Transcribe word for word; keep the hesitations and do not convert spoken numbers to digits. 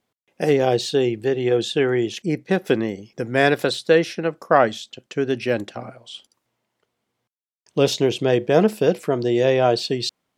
A I C video series Epiphany, the Manifestation of Christ to the Gentiles. Listeners may benefit from the A I C